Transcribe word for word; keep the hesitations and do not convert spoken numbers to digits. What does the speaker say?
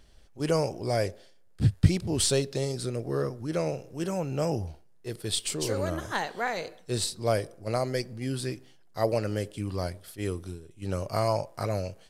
We don't, like, people say things in the world, we don't we don't know if it's true, true or, or not. not. Right. It's like when I make music, I want to make you like feel good. You know, I don't I don't